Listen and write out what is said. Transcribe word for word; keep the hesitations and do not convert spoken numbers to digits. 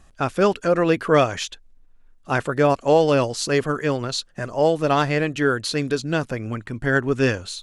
I felt utterly crushed. I forgot all else save her illness, and all that I had endured seemed as nothing when compared with this.